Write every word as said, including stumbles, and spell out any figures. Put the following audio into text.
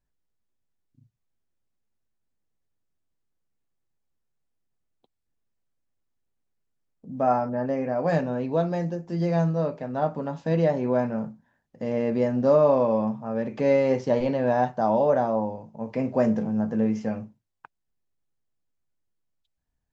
Va, me alegra. Bueno, igualmente estoy llegando, que andaba por unas ferias y bueno, eh, viendo a ver qué, si hay N B A hasta ahora o, o qué encuentro en la televisión.